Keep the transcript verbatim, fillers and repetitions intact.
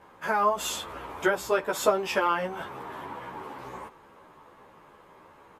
house, dressed like a sunshine.